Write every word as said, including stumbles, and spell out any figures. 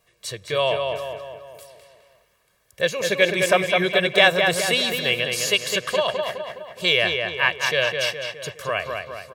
to God. There's also going to be some of you who are going to gather this evening at six o'clock here at church to pray.